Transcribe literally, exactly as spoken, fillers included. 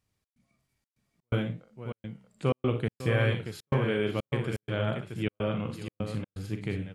Bueno, bueno, todo lo que sea sobre del banquete será llevado a los naciones, así que